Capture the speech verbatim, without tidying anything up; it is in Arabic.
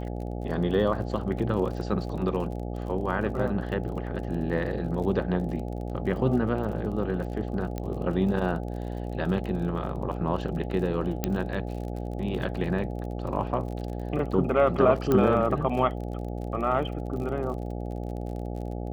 يعني ليّا واحد صاحبي كده هو أساسًا اسكندراني، فهو عارف بقى تمام. المخابئ والحاجات ال الموجودة هناك دي، فبياخدنا بقى يفضل يلففنا ويورينا الأماكن اللي ما ما رُحناهاش قبل كده، يورينا الأكل، في أكل هناك بصراحة توب. اسكندرية في أنت رُحت الأكل اسكندرية قبل كده؟ رقم واحد. أنا عايش في اسكندرية أصلًا.